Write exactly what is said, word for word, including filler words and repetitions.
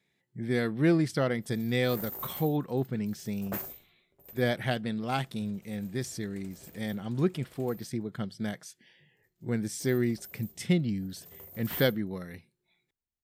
they're really starting to nail the cold opening scene that had been lacking in this series. And I'm looking forward to see what comes next when the series continues in February.